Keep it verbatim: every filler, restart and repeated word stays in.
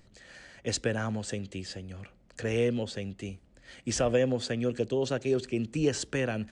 Esperamos en ti, Señor. Creemos en ti. Y sabemos, Señor, que todos aquellos que en ti esperan